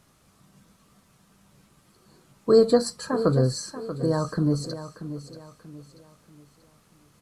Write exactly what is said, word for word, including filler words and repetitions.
We are just travellers, the alchemist.